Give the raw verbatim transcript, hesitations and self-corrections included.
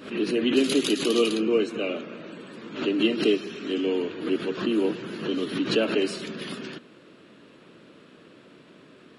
Es evidente que todo el mundo está pendiente de lo deportivo, de los fichajes